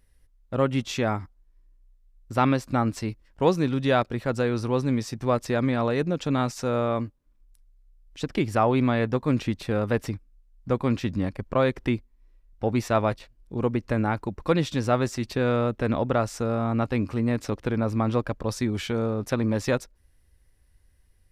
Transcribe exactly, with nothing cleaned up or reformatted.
rodičia, zamestnanci. Rôzni ľudia prichádzajú s rôznymi situáciami, ale jedno, čo nás uh, všetkých zaujíma, je dokončiť uh, veci. Dokončiť nejaké projekty, povysávať, urobiť ten nákup, konečne zavesiť uh, ten obraz uh, na ten klinec, o ktorý nás manželka prosí už uh, celý mesiac.